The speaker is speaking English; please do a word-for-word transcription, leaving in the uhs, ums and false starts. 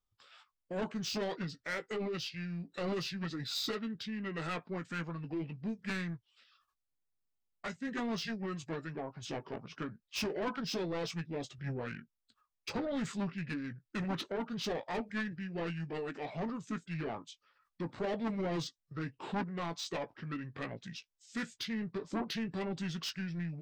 Arkansas is at L S U. L S U is a seventeen and a half point favorite in the Golden Boot game. I think L S U wins, but I think Arkansas covers. Good. So Arkansas last week lost to B Y U. Totally fluky game in which Arkansas outgained B Y U by like one hundred fifty yards. The problem was they could not stop committing penalties. fifteen, fourteen penalties, excuse me,